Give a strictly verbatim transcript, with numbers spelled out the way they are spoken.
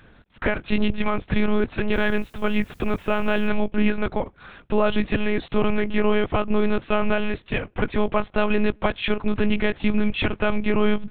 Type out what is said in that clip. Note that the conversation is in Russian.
В картине демонстрируется неравенство лиц по национальному признаку. Положительные стороны героев одной национальности противопоставлены подчеркнуто негативным чертам героев